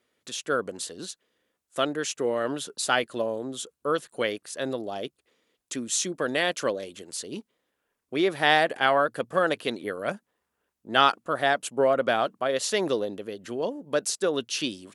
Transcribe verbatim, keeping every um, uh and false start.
disturbances, thunderstorms, cyclones, earthquakes, and the like, to supernatural agency, we have had our Copernican era, not perhaps brought about by a single individual, but still achieved